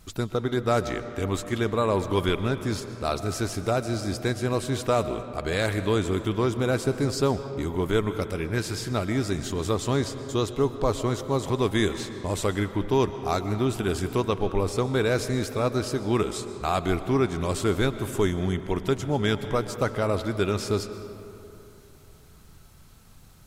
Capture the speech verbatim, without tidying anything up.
Sustentabilidade. Temos que lembrar aos governantes das necessidades existentes em nosso estado. A B R duzentos e oitenta e dois merece atenção e o governo catarinense sinaliza em suas ações suas preocupações com as rodovias. Nosso agricultor, agroindústrias e toda a população merecem estradas seguras. A abertura de nosso evento foi um importante momento para destacar as lideranças